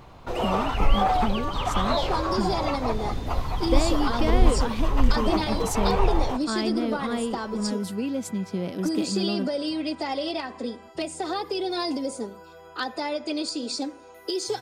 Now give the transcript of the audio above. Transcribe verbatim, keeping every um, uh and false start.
കുരിശിലെ ബലിയുടെ തലേ രാത്രി പെസഹ തിരുനാൾ ദിവസം അത്താഴത്തിന് ശേഷം ഈശോ